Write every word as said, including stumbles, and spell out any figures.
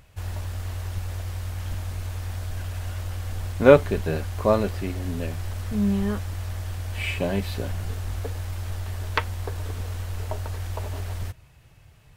Look at the quality in there. Yeah. Scheisse.